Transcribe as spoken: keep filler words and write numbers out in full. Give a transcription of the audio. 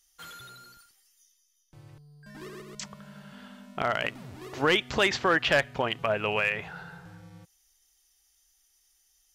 Alright. Great place for a checkpoint, by the way.